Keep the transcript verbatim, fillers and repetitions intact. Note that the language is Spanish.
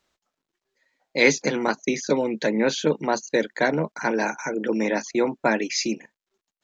Es el macizo montañoso más cercano a la aglomeración parisina.